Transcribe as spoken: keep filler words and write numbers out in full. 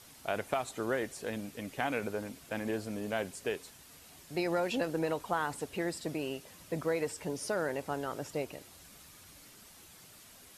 at a faster rate in, in Canada than, than it is in the United States. The erosion of the middle class appears to be the greatest concern, if I'm not mistaken.